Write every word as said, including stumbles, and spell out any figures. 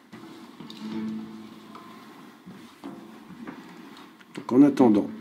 Donc en attendant,